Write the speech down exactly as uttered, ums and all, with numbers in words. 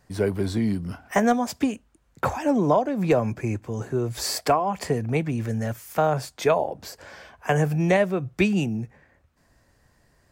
over Zoom. And there must be quite a lot of young people who have started maybe even their first jobs and have never been